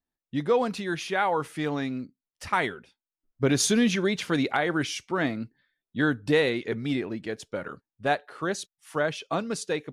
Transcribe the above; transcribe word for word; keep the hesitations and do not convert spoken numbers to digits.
You go into your shower feeling tired, but as soon as you reach for the Irish Spring, your day immediately gets better. That crisp, fresh, unmistakable